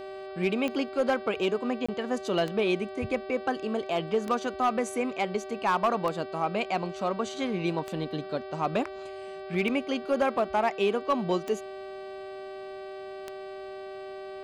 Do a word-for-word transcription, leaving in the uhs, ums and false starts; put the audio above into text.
রিডিমে click করে দেওয়ার পর এরকম একটা ইন্টারফেস চলে আসবে। এদিক থেকে পেপাল ইমেল অ্যাড্রেস বসাতে হবে, সেম অ্যাড্রেসটিকে আবারও বসাতে হবে এবং সর্বশেষে রিডিম অপশনে ক্লিক করতে হবে। রিডিমে ক্লিক করে দেওয়ার পর তারা এরকম বলতে